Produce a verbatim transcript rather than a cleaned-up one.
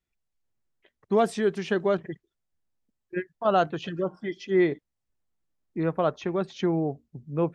Tu assistiu, tu chegou a assistir, eu ia falar, tu chegou a assistir, eu ia falar, tu chegou a assistir o novo